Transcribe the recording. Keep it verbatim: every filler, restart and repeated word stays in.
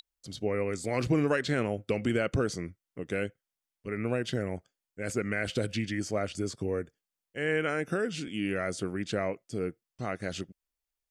some spoilers. As long as you put it in the right channel, don't be that person, okay? Put it in the right channel. That's at mash.gg slash Discord. And I encourage you guys to reach out to Podcasters